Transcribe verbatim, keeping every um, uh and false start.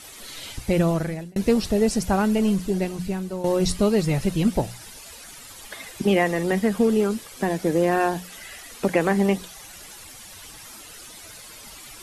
Pero realmente ustedes estaban denunciando esto desde hace tiempo. Mira, en el mes de junio, para que veas, porque además en esto